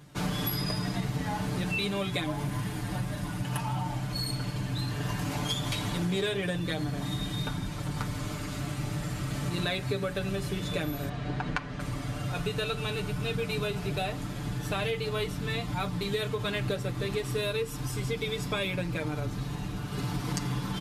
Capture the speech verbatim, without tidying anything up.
ये pin hole camera, ये mirror hidden camera है, ये लाइट के बटन में स्विच कैमरा है। अभी तक मैंने जितने भी डिवाइस दिखाए सारे डिवाइस में आप डी वी आर को कनेक्ट कर सकते हैं। ये सारे सी C T V spy hidden camera है।